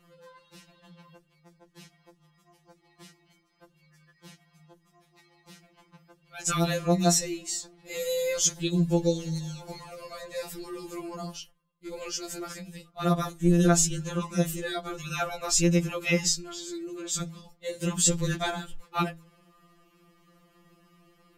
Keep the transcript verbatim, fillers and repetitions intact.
Chavales, ronda seis. Eh, os explico un poco cómo normalmente hacemos los dromos y cómo lo suele hacer la gente. Ahora, a partir de la siguiente ronda, es decir, a partir de la ronda siete, creo que es, no sé si es el número exacto, el drop se puede parar. Vale.